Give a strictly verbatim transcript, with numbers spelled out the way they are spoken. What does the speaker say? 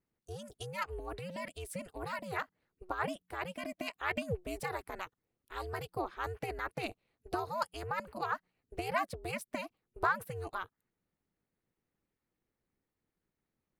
ᱤᱧ ᱤᱧᱟᱹᱜ ᱢᱚᱰᱩᱞᱟᱨ ᱤᱥᱤᱱ ᱚᱲᱟᱜ ᱨᱮᱭᱟᱜ ᱵᱟᱹᱲᱤᱡ ᱠᱟᱹᱨᱤᱜᱚᱨᱤᱛᱮ ᱟᱹᱰᱤᱧ ᱵᱮᱡᱟᱨ ᱟᱠᱟᱱᱟ ᱾ ᱟᱞᱢᱟᱨᱤ ᱠᱚ ᱦᱟᱱᱛᱮ ᱱᱟᱛᱮ ᱫᱚᱦᱚ ᱮᱢᱟᱱ ᱠᱚᱣᱟᱜ ᱫᱮᱨᱟᱡᱽ ᱵᱮᱥᱛᱮ ᱵᱟᱝ ᱥᱤᱧᱚᱜᱼᱟ ᱾